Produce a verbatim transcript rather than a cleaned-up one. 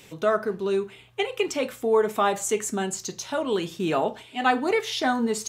darker blue, and it can take four to five, six months to totally heal. And I would have shown this